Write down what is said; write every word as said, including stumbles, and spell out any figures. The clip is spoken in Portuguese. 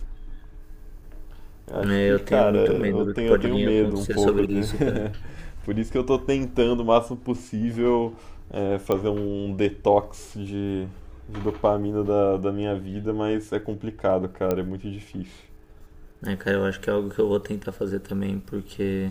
Acho É, que, eu tenho cara, muito medo eu do que tenho, eu pode tenho vir a medo um acontecer pouco sobre de. isso, cara. Por isso que eu tô tentando o máximo possível é, fazer um detox de, de dopamina da, da minha vida, mas é complicado, cara, é muito difícil. É, cara, eu acho que é algo que eu vou tentar fazer também, porque